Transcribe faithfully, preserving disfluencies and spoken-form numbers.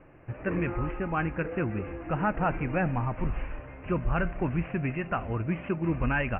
सत्तर में भविष्यवाणी करते हुए कहा था कि वह महापुरुष जो भारत को विश्व विजेता और विश्व गुरु बनाएगा